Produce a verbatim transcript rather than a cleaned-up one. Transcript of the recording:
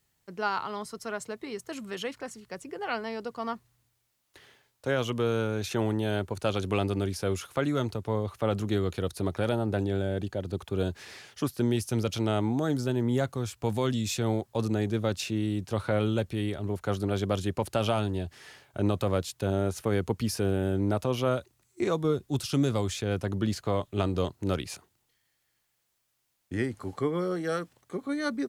dla Alonso coraz lepiej, jest też wyżej w klasyfikacji generalnej od Ocona. To ja, żeby się nie powtarzać, bo Lando Norrisa już chwaliłem, to pochwalę drugiego kierowcę McLarena, Daniela Ricciardo, który szóstym miejscem zaczyna moim zdaniem jakoś powoli się odnajdywać i trochę lepiej, albo w każdym razie bardziej powtarzalnie notować te swoje popisy na torze i oby utrzymywał się tak blisko Lando Norrisa. Jejku, kogo ja, kogo ja